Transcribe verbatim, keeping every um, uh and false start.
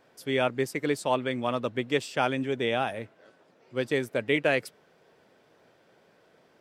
So we are basically solving one of the biggest challenge with A I, which is the data exp